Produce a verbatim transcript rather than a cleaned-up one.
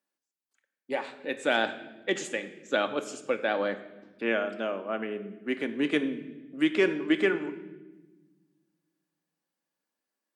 Yeah, it's uh, interesting. So let's just put it that way. Yeah, no, I mean, we can, we can, we can, we can